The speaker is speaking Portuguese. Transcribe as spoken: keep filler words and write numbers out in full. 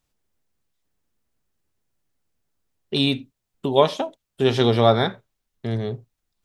E tu gosta? Tu já chegou a jogar, né? Uhum.